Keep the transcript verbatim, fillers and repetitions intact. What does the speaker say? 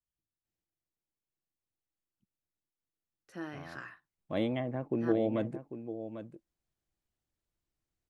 ใช่ครับค่ะไว้ยังไงถ้าคุณโบมาไว้ยังไงถ้าคุณโบมา